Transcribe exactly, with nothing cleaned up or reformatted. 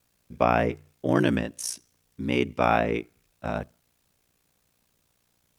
by ornaments made by uh,